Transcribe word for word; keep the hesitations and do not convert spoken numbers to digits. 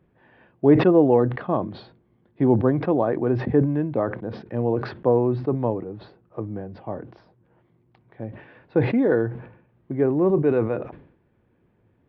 Wait till the Lord comes. He will bring to light what is hidden in darkness and will expose the motives of men's hearts. Okay, so here we get a little bit of a